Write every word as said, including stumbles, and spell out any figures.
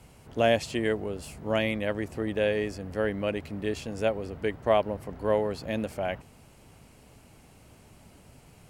Last year was rain every three days and very muddy conditions. That was a big problem for growers and the factory.